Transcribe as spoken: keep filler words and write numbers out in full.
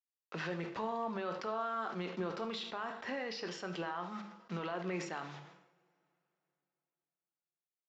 ומפה, מאותו, מאותו משפט של סנדלר, נולד מיזם.